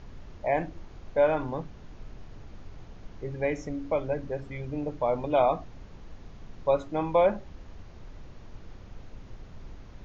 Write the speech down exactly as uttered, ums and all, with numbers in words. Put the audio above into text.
and term is very simple, like just using the formula. First number